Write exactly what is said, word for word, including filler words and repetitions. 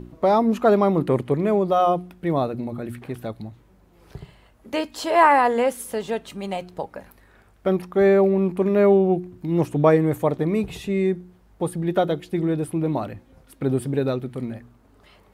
Păi am jucat de mai multe ori turneul, dar prima dată când mă calific este acum. De ce ai ales să joci Minate Poker? Pentru că e un turneu, nu știu, buy-in-ul e foarte mic și posibilitatea câștigului e destul de mare, spre deosebire de alte turnee.